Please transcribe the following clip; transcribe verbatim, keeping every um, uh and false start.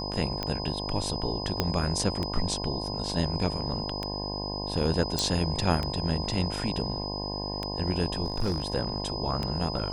think that it is possible to combine several principles in the same government, so as at the same time to maintain freedom, and really to oppose them to one another.